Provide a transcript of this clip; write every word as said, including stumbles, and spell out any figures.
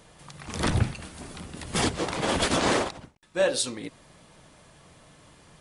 Hvad er det så med?